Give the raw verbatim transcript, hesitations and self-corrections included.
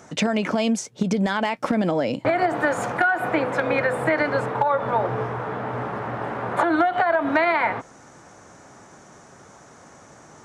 The attorney claims he did not act criminally. It is disgusting to me to sit in this courtroom, to look at a man